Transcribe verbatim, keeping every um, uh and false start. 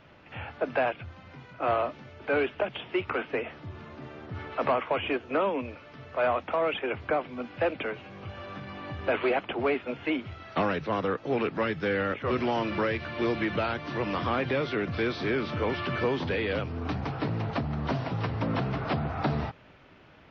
that uh, there is such secrecy about what is known by authoritative government centers that we have to wait and see. All right, Father, hold it right there. Sure. Good long break. We'll be back from the high desert. This is Coast to Coast A M.